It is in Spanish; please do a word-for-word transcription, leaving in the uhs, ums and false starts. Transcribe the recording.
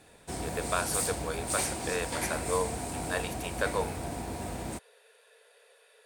Yo te paso, te puedo ir pas- eh, pasando una listita con